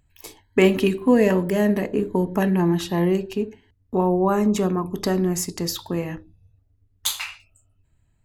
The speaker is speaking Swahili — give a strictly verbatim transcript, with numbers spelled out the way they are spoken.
Benki Kuu ya Uganda iko upande wa mashariki wa uwanja wa makutano wa City Square.